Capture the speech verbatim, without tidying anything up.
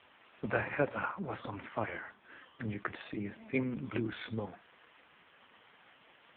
The heather was on fire, and you could see thin blue smoke.